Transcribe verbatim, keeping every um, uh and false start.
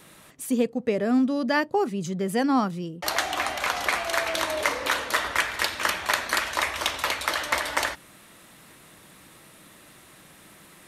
se recuperando da covid dezenove.